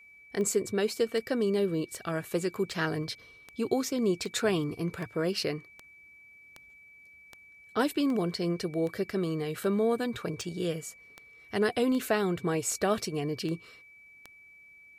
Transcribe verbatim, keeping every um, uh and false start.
And since most of the Camino routes are a physical challenge, you also need to train in preparation. I've been wanting to walk a Camino for more than twenty years, and I only found my starting energy